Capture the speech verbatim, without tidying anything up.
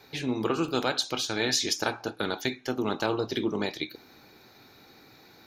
Existeix nombrosos debats per saber si es tracta en efecte d'una taula trigonomètrica.